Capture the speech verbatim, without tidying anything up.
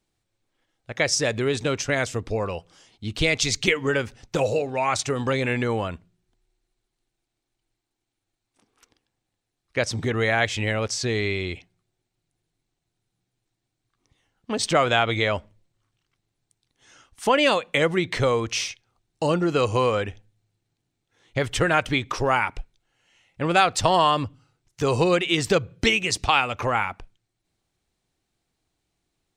Like I said, there is no transfer portal. You can't just get rid of the whole roster and bring in a new one. Got some good reaction here. Let's see. I'm going to start with Abigail. Funny how every coach under the hood have turned out to be crap. And without Tom, the hood is the biggest pile of crap.